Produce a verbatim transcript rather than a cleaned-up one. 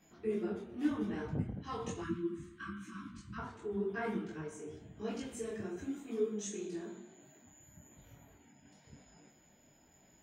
Über Nürnberg, Hauptbahnhof, Abfahrt acht Uhr einunddreißig. Heute circa fünf Minuten später